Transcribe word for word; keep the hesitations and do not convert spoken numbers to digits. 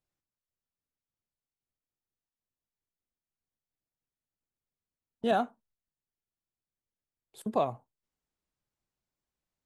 Ja, super.